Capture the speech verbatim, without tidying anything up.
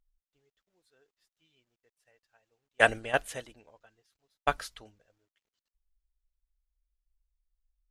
Die Mitose ist diejenige Zellteilung, die einem mehrzelligen Organismus Wachstum ermöglicht.